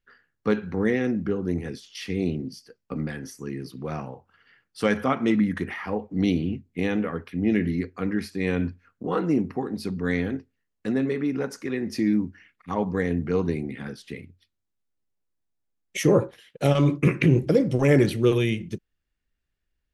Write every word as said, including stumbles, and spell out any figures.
but brand building has changed immensely as well. So I thought maybe you could help me and our community understand, one, the importance of brand, and then maybe let's get into how brand building has changed. Sure. Um, I think brand is really